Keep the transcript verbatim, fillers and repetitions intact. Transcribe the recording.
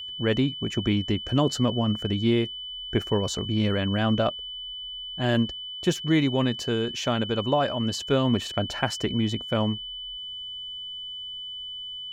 ready, which will be the penultimate one for the year before our sort of year-end roundup. And just really wanted to shine a bit of light on this film, which is a fantastic music film.